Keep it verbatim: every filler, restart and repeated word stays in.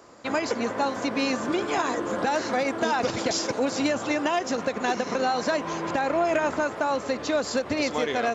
Понимаешь, не стал себе изменять, да, свои тактики. Уж если начал, так надо продолжать. Второй раз остался, чё ж, третий раз.